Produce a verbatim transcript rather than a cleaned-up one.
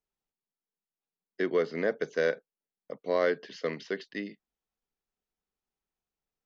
It was an epithet applied to some sixty